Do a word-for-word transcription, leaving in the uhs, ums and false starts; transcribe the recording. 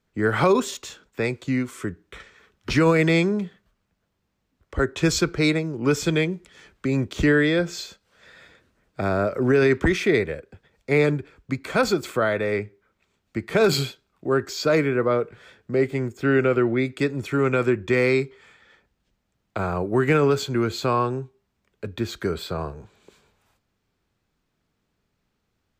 your host. Thank you for joining, participating, listening, being curious. Uh, really appreciate it. And because it's Friday, because we're excited about making through another week, getting through another day, uh, we're going to listen to a song, a disco song.